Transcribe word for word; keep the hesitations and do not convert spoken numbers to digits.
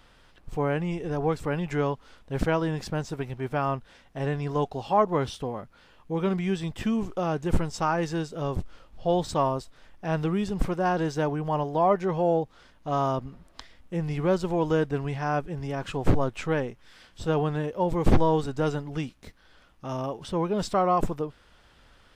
for any that works for any drill. They're fairly inexpensive and can be found at any local hardware store. We're going to be using two uh, different sizes of hole saws, and the reason for that is that we want a larger hole um, in the reservoir lid than we have in the actual flood tray, so that when it overflows it doesn't leak. Uh, so we're going to start off with a